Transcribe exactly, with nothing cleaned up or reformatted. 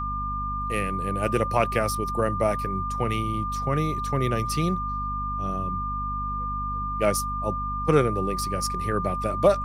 and and I did a podcast with Graham back in twenty twenty, twenty nineteen. Um, and, and you guys, I'll put it in the links so you guys can hear about that. But